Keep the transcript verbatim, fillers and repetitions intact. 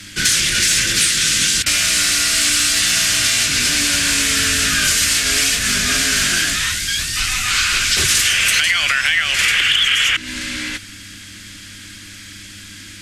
Hang on there, hang on.